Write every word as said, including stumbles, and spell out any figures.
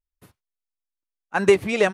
and they feel